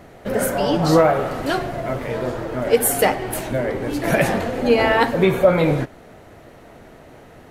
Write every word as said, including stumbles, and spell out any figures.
The speech? Right. Nope. Okay, look. Right. It's set. Alright, that's good. Yeah. I mean, I mean